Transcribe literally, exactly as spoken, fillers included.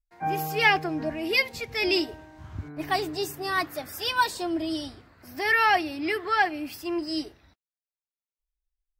Зі святом, дорогі вчителі! Нехай здійсняться всі ваші мрії, здоров'я й любові в сім'ї.